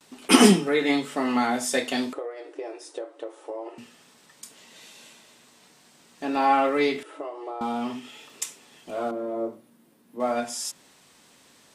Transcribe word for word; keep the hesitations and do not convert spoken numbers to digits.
Reading from uh, Second Corinthians chapter four, and I'll read from uh, uh, verse